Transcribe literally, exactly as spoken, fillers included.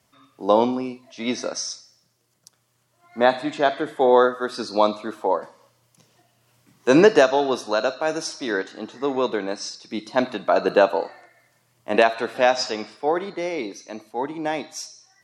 lonely Jesus. Matthew chapter four, verses one through four. Then the devil was led up by the Spirit into the wilderness to be tempted by the devil. And after fasting forty days and forty nights,